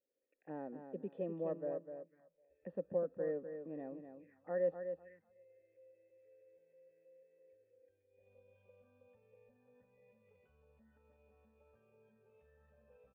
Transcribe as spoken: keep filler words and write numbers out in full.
um, it became more of a, a support group, you know, artists.